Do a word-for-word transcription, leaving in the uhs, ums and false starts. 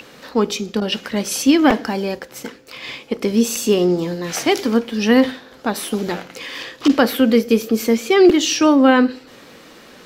Очень тоже красивая коллекция. Это весенняя у нас. Это вот уже посуда. Ну, посуда здесь не совсем дешевая.